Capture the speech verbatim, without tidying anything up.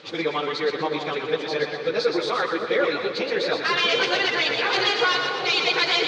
Video monitors here at the Palm Beach County Convention Center. Vanessa Broussard could barely contain herself.